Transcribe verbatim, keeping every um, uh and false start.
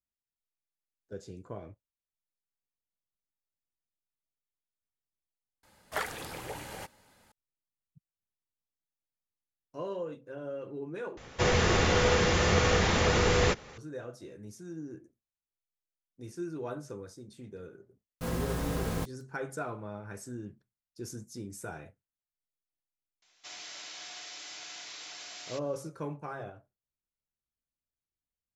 的情况。哦，呃，我没有，不是了解，你是你是玩什么兴趣的？就是拍照吗？还是就是竞赛？哦，是空拍啊。